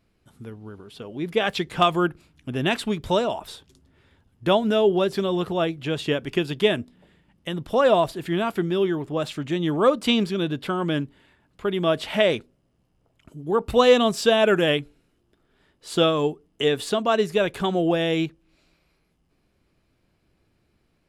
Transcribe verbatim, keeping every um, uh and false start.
the river. So we've got you covered. The next week, playoffs. Don't know what it's going to look like just yet because, again, in the playoffs, if you're not familiar with West Virginia, road team's going to determine pretty much, hey, we're playing on Saturday, so if somebody's got to come away